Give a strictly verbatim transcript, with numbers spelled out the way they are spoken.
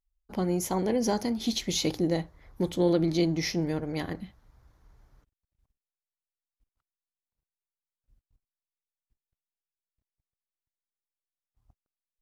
yapan insanların zaten hiçbir şekilde mutlu olabileceğini düşünmüyorum yani.